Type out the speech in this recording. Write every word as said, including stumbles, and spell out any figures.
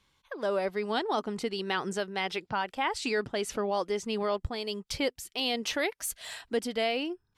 Hello, everyone. Welcome to the Mountains of Magic podcast, your place for Walt Disney World planning tips and tricks. But today,